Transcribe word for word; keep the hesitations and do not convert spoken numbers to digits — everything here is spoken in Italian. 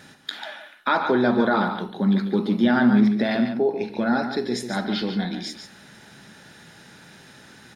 Ha collaborato con il quotidiano Il Tempo e con altre testate giornalistiche.